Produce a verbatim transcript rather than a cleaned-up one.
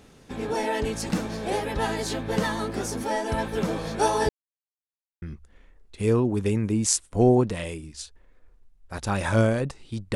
Everywhere I need to go, everybody should belong, 'cause I'm further up the road. Oh, till within these four days that I heard he